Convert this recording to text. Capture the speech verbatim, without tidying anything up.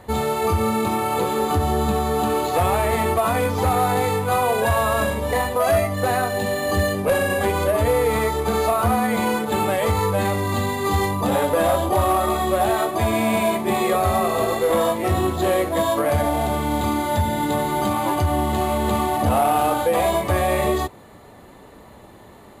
Side by side, no one can break them. When we take the time to make them, where there's one, there be the other. Music and prayer. Nothing